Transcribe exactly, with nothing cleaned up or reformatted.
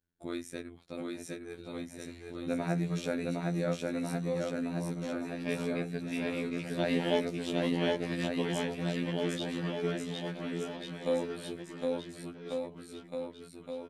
كويس حلو محترم كويس حلو كويس حلو لما حد يخش عليه لما حد يخش عليه لما حد يخش عليه حاسب مش عليه خير جدا في اي حاجه في اي حاجه في اي حاجه في اي حاجه